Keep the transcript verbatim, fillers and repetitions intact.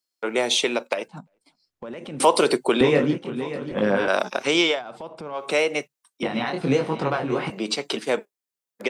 وليها الشلة بتاعتها. ولكن فترة الكلية دي آه هي فترة كانت يعني عارف اللي هي فترة بقى الواحد بيتشكل فيها